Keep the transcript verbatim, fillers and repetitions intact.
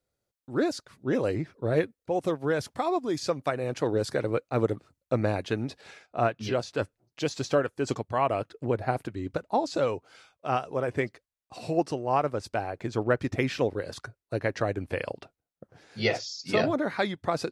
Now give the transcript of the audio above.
risk, really, right? Both a risk, probably some financial risk, I would, I would have imagined, uh, yeah. just, a, just to start a physical product would have to be. But also, uh, what I think holds a lot of us back is a reputational risk, like I tried and failed. Yes. So yeah. I wonder how you process,